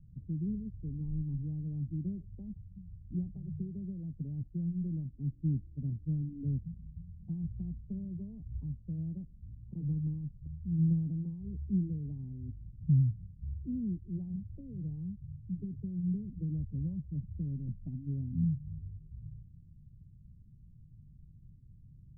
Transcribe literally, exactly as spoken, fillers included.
civiles, que no hay más guardas directas, y a partir de la creación de los registros, donde pasa todo a ser como más normal y legal. Mm. Y la espera depende de lo que vos esperes también. Mm.